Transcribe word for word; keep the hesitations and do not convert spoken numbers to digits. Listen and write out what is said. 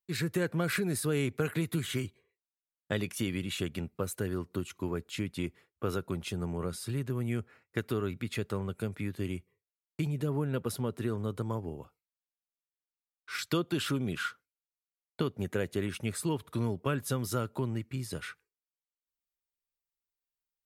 же ты от машины своей проклятущей!» Алексей Верещагин поставил точку в отчете по законченному расследованию, который печатал на компьютере, и недовольно посмотрел на домового. «Что ты шумишь?» Тот, не тратя лишних слов, ткнул пальцем за оконный пейзаж.